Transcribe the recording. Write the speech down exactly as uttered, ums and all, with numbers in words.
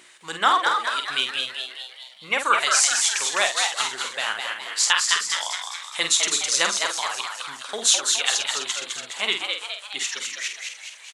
Monopoly, it may be, never has ceased to rest under the ban of Anglo-Saxon law, hence to exemplify compulsory as opposed to competitive distribution.